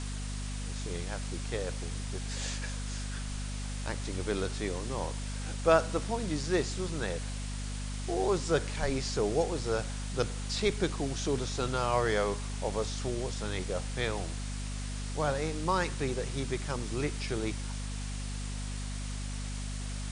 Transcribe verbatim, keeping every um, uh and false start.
So you have to be careful with acting ability or not. But the point is this, wasn't it? What was the case, or what was the, the typical sort of scenario of a Schwarzenegger film? Well, it might be that he becomes literally